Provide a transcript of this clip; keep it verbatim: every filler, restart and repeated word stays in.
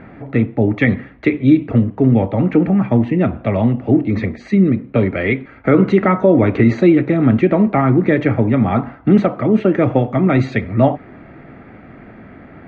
地暴政，藉以同共和黨總統候選人特朗普形成鮮明對比。響芝加哥為期四日嘅民主黨大會嘅最後一晚，五十九歲嘅賀錦麗承諾